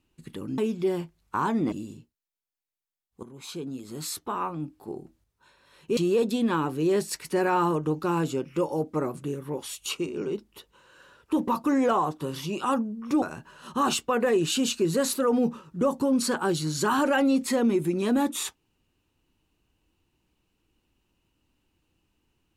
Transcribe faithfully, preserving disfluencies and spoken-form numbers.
Kdo najde Anny rušení ze spánku, je jediná věc, která ho dokáže doopravdy rozčilit. To pak láteří a duje, až padají šišky ze stromu, dokonce až za hranicemi v Německu.